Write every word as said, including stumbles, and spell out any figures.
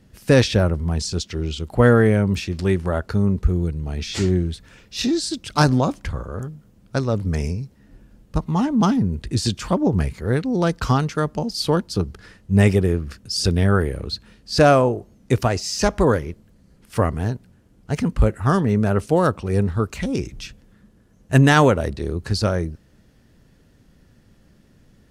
fish out of my sister's aquarium. She'd leave raccoon poo in my shoes. She's, I loved her. I loved me. But my mind is a troublemaker. It'll like conjure up all sorts of negative scenarios. So if I separate from it, I can put Hermie metaphorically in her cage. And now what I do, because I